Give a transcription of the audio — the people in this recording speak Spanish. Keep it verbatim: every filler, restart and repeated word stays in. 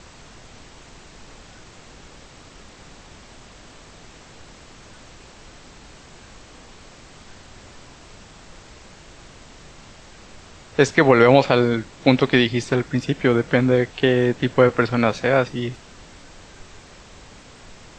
Es que volvemos al punto que dijiste al principio, depende de qué tipo de persona seas y